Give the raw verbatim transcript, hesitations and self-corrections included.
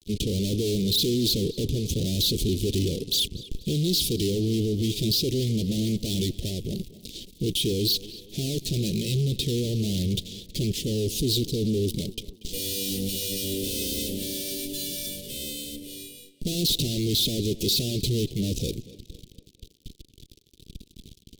to another in a series of Open Philosophy videos. In this video, we will be considering the mind-body problem, which is, how can an immaterial mind control physical movement? Last time we saw that the scientific method